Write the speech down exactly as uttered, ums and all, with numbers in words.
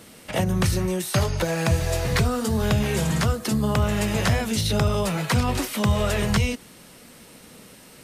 And I'm missing you so bad. Gone away a month or more. Every show I go before and need